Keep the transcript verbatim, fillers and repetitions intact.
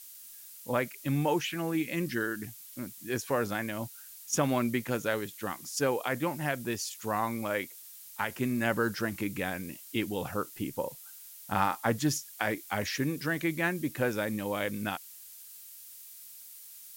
like emotionally injured, as far as I know, someone because I was drunk. So I don't have this strong, like, I can never drink again. It will hurt people. Uh, I just, I, I shouldn't drink again because I know I'm not